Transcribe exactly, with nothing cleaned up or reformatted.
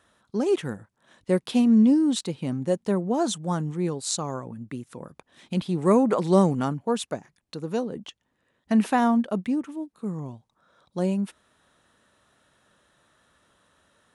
Later, there came news to him that there was one real sorrow in Beethorpe, and he rode alone on horseback to the village, and found a beautiful girl laying